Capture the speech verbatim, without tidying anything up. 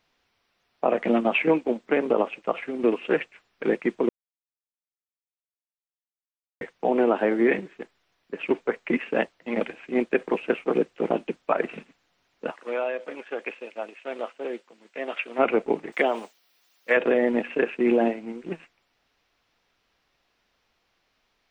Para que la nación comprenda la situación de los hechos, el equipo expone las evidencias de sus pesquisas en el reciente proceso electoral del país. La rueda de prensa que se realizó en la sede del Comité Nacional Republicano, R N C, sigla en inglés,